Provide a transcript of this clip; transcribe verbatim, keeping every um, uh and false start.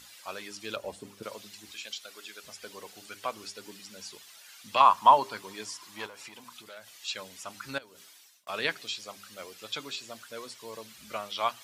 ale jest wiele osób, które od dwa tysiące dziewiętnastego roku wypadły z tego biznesu. Ba, mało tego, jest wiele firm, które się zamknęły. Ale jak to się zamknęły? Dlaczego się zamknęły, skoro branża